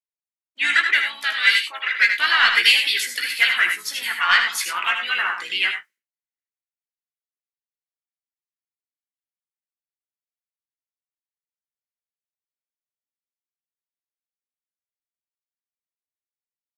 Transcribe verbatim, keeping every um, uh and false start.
Y una pregunta, Noel, con respecto a la batería, que yo siento que es que a los iPhones se les acaba demasiado rápido la batería.